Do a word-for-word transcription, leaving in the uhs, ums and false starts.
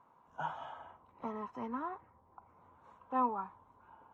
And if they're not, then what?